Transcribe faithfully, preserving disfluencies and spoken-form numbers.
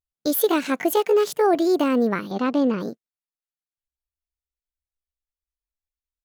意志が薄弱な人をリーダーには選べない。